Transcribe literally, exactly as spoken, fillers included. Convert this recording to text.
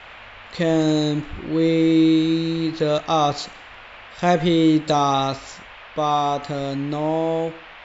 Camp with us. Happy days, but no